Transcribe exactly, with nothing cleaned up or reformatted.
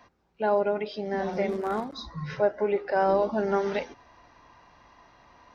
La obra original de Mauss fue publicada bajo el nombre